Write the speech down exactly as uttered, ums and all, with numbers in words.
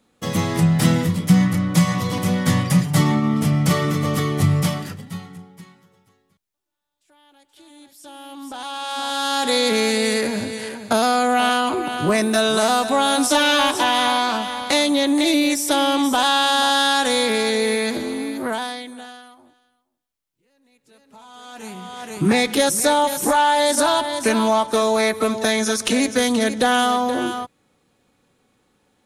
Around when the love runs out and you need somebody right now. You need to party, make yourself rise up and walk away from things that's keeping you down.